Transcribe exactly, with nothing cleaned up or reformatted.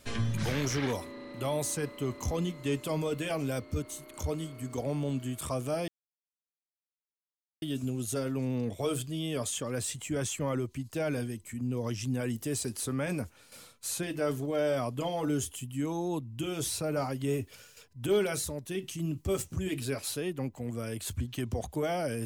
Bonjour. Dans cette chronique des temps modernes, la petite chronique du grand monde du travail, nous allons revenir sur la situation à l'hôpital avec une originalité cette semaine. C'est d'avoir dans le studio deux salariés de la santé qui ne peuvent plus exercer. Donc on va expliquer pourquoi.